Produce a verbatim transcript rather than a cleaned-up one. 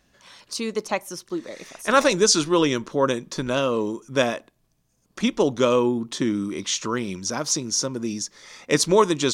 to the Texas Blueberry Festival. And I think this is really important to know that people go to extremes. I've seen some of these. It's more than just